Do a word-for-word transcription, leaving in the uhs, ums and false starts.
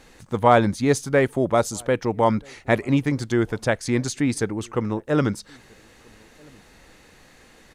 The violence yesterday, four buses petrol bombed, had anything to do with the taxi industry. He said it was criminal elements.